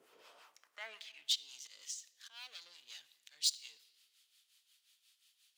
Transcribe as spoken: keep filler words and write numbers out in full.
Thank you, Jesus. Hallelujah. Verse two.